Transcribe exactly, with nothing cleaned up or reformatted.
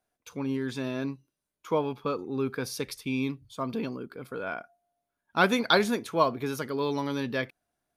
twenty years in. twelve will put Luka sixteen. So I'm taking Luka for that. I think I just think twelve because it's like a little longer than a decade.